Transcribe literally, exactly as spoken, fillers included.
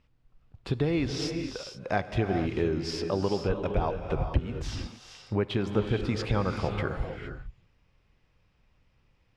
Today's activity is a little bit about the beats, which is the fifties counterculture.